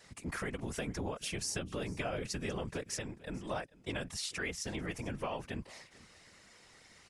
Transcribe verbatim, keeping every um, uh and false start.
incredible thing to watch your sibling go to the Olympics and, and like, you know, the stress and everything involved. And